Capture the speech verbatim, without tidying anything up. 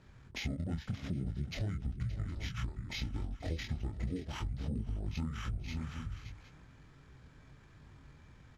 So the most affordable type of D B S J, so they're a cost-effective option for organisations.